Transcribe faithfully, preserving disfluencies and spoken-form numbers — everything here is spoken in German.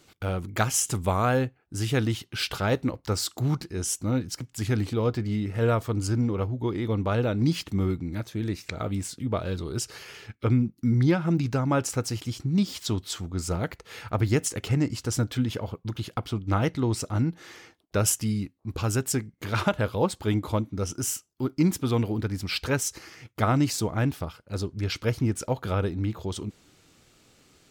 äh, Gastwahl sicherlich streiten, ob das gut ist. Ne? Es gibt sicherlich Leute, die Hella von Sinnen oder Hugo Egon Balder nicht mögen. Natürlich, klar, wie es überall so ist. Ähm, mir haben die damals tatsächlich nicht so zugesagt. Aber jetzt erkenne ich das natürlich auch wirklich absolut neidlos an, dass die ein paar Sätze gerade herausbringen konnten. Das ist insbesondere unter diesem Stress gar nicht so einfach. Also wir sprechen jetzt auch gerade in Mikros und